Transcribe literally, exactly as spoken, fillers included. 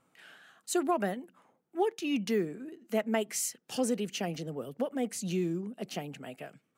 So, Robin, what do you do that makes positive change in the world? What makes you a change maker?